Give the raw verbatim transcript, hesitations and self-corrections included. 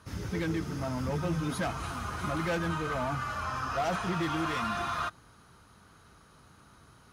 ఎందుకంటే ఇప్పుడు మనం లోపల చూసాం, మల్లికార్జునపురం రాత్రి డెలివరీ అయింది.